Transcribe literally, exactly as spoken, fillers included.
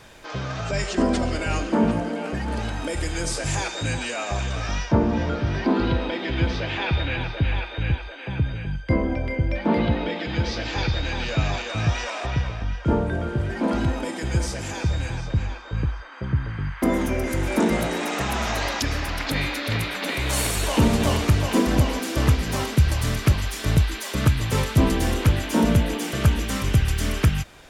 Thank you for coming out, making this a happening, y'all. Making this a happening. Making this a happening, y'all. Making this a happening.